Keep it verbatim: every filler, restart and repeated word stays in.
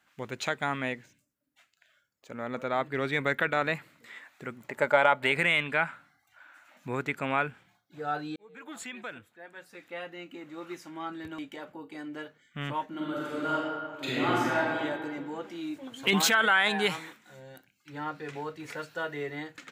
बहुत अच्छा काम है। चलो अल्लाह ताला आपकी रोज़ी में बरकत डाले। तो टिक्काकार आप देख रहे हैं इनका, बहुत ही कमाल यार। ये बिल्कुल सिंपल। सब्सक्राइबर से कह दें कि जो भी सामान लेना हो कैपको के अंदर शॉप नंबर चौदह यहाँ से आ गया करें, बहुत ही इंशाल्लाह आएंगे। यहाँ पे बहुत ही सस्ता दे रहे हैं।